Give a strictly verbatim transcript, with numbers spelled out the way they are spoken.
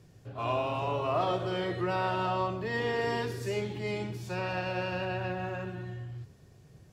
All other ground is sinking sand.